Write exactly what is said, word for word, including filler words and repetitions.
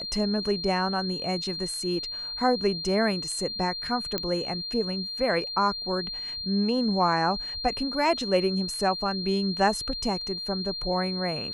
timidly down on the edge of the seat, hardly daring to sit back comfortably and feeling very awkward meanwhile, but congratulating himself on being thus protected from the pouring rain.